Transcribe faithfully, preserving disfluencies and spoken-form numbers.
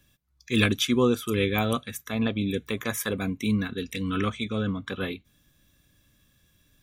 El archivo de su legado está en la Biblioteca Cervantina del Tecnológico de Monterrey.